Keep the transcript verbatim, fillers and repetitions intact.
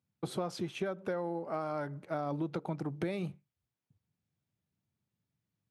Eu só assisti até o, a, a luta contra o Pain.